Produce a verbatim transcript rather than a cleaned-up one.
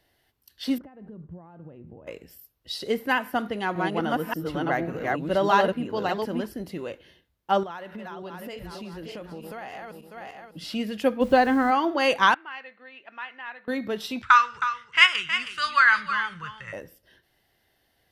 she's got a good Broadway voice. It's not something I want to listen to regularly, but a lot of people like to listen to it. A lot of people would say that she's a triple threat. She's a triple threat in her own way. I might agree, I might not agree, but she probably, hey, you feel where I'm going with this.